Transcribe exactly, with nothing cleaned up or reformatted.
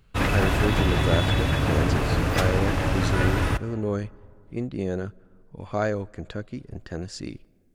I refer to Nebraska, Kansas, Iowa, Missouri, Illinois, Indiana, Ohio, Kentucky, and Tennessee.